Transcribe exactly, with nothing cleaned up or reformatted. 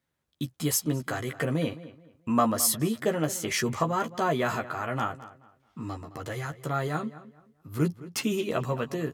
इत्यस्मिन् कार्यक्रमे मम स्वीकरणस्य शुभवार्तायाः कारणात् मम पदयात्रायां वृद्धिः अभवत्।